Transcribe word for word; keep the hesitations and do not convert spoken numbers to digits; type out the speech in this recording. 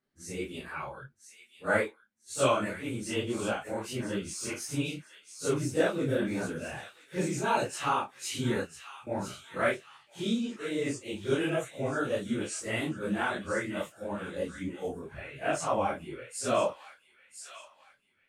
Xavier Howard, right? So and he did. He was at fourteen, maybe sixteen. So he's definitely going to be under that because he's not a top tier corner, right? He is a good enough corner that you extend, but not a great enough corner that you overpay. That's how I view it. So